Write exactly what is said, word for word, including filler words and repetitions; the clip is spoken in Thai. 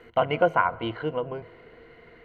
ตอนนี้ก็สามปีครึ่งแล้วมึง